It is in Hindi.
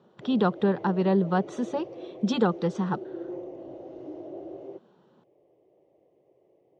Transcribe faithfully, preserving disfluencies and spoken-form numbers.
की डॉक्टर अविरल वत्स से। जी डॉक्टर साहब।